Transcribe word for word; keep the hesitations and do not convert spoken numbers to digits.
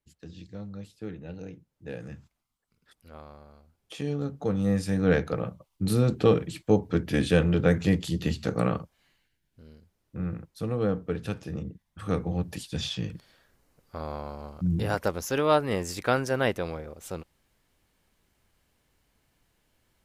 きた時間が人より長いんだよね。あ中学校にねん生ぐらいからずっとヒップホップっていうジャンルだけ聞いてきたから、うん。うん、その分やっぱり縦に深く掘ってきたし、ああ、いうん、や、多分それはね、時間じゃないと思うよ。その、